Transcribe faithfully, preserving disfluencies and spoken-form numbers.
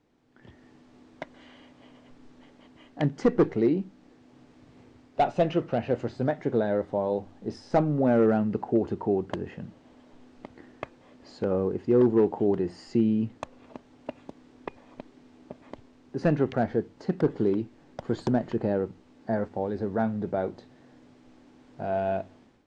And typically that centre of pressure for a symmetrical aerofoil is somewhere around the quarter chord position. So if the overall chord is C, the centre of pressure typically for a symmetric aer aerofoil is around about uh,